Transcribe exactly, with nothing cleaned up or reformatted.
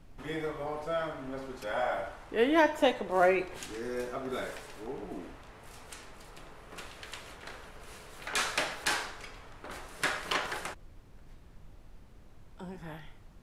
Being up a long time, you mess with your eye. Yeah, you have to take a break. Yeah, I'll be like, ooh. Okay.